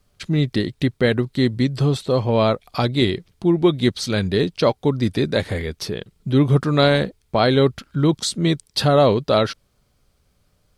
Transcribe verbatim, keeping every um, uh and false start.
মিনিটে একটি প্যাডকে বিধ্বস্ত হওয়ার আগে পূর্ব গিপসল্যান্ডে চক্কর দিতে দেখা গেছে। দুর্ঘটনায় পাইলট লুক স্মিথ ছাড়াও তার